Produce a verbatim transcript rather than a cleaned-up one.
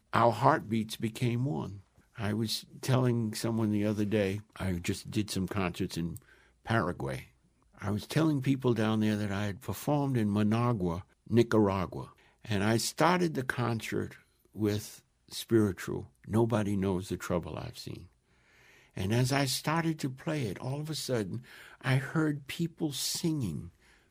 our heartbeats became one. I was telling someone the other day, I just did some concerts in Paraguay. I was telling people down there that I had performed in Managua, Nicaragua. And I started the concert with Spiritual, Nobody Knows the Trouble I've Seen. And as I started to play it, all of a sudden, I heard people singing